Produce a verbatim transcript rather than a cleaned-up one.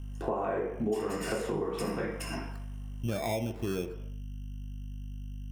ply, mortar and pestle or something? No, all materials.